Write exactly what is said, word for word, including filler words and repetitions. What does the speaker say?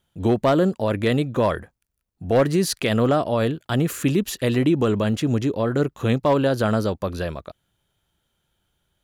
गोपालन organic guard, Borges canola oil आनी Philips LED. बल्बांची म्हजी ऑर्डर खंय पावल्या जाणा जावपाक जाय म्हाका.